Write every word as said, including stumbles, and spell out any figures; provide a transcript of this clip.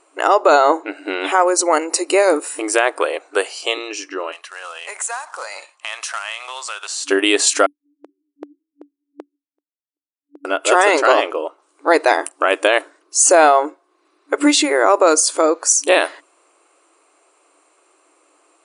elbow, mm-hmm. how is one to give? Exactly. The hinge joint, really. Exactly. And triangles are the sturdiest structure. That, that's triangle. a triangle. Right there. Right there. So, appreciate your elbows, folks. Yeah.